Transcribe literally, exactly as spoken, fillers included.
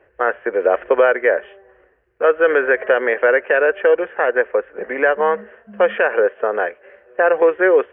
مسیر رفت و برگشت. لازم ذکر محور کرج چالوس هدف فاصله بیلقان تا شهرستانک در حوزه